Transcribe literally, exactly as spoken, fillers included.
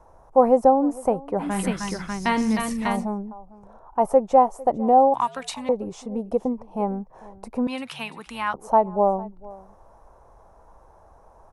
For his own sake, Your Highness, and Miss Calhoun, I suggest that no opportunity should be given him to communicate with the outside world.